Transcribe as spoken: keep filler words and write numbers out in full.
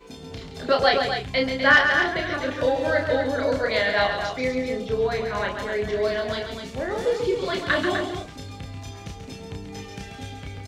But like, like and, and that, that thing happens over and over and over again about experiencing joy and how I carry joy, and I'm like, like where are all those people? Like, I don't